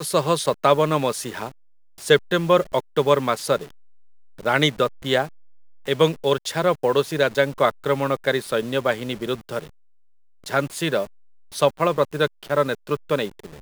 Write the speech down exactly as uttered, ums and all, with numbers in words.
ସତରଶହ ସତାବନ ମସିହା ସେପ୍ଟେମ୍ବର-ଅକ୍ଟୋବର ମାସରେ ରାଣୀ ଦତିଆ ଏବଂ ଓର୍‌ଛାର ପଡ଼ୋଶୀ ରାଜାଙ୍କ ଆକ୍ରମଣକାରୀ ସୈନ୍ୟବାହିନୀ ବିରୁଦ୍ଧରେ ଝାନ୍‌ସୀର ସଫଳ ପ୍ରତିରକ୍ଷାର ନେତୃତ୍ୱ ନେଇଥିଲେ ।